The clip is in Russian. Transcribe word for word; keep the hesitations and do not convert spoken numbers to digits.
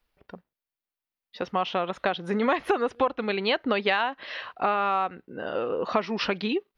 Сейчас Маша расскажет, занимается она спортом или нет, но я э, хожу шаги